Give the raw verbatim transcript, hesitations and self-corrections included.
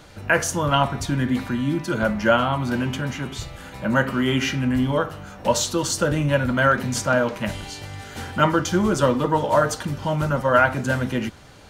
Excellent opportunity for you to have jobs and internships and recreation in New York while still studying at an American-style campus. Number two is our liberal arts component of our academic education.